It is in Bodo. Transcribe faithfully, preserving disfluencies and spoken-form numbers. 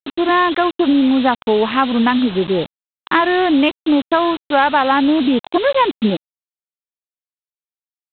गथ'फोरा गावसोरनि मुजाखौ हाब्रु नांहोजोबो आरो नेक्स्ट मेटचाव सुवाबालानो बेखौनो गानफिनो